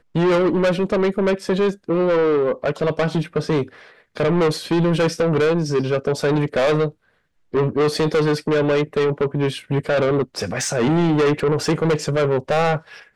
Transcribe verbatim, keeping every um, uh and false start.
E eu imagino também como é que seja o- aquela parte, tipo assim, cara, meus filhos já estão grandes, eles já estão saindo de casa. Eu, eu sinto às vezes que minha mãe tem um pouco disso de caramba, você vai sair, e aí que eu não sei como é que você vai voltar.